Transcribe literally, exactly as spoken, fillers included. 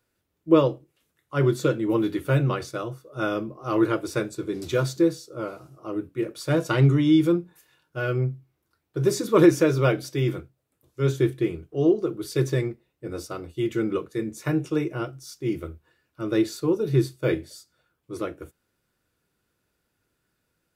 Well, I would certainly want to defend myself. Um, I would have a sense of injustice. Uh, I would be upset, angry even. Um, but this is what it says about Stephen. Verse fifteen, all that were sitting in the Sanhedrin looked intently at Stephen, and they saw that his face was like the